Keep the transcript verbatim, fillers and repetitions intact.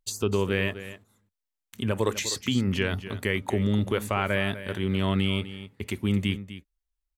dove il lavoro ci spinge, ok, comunque a fare riunioni e che quindi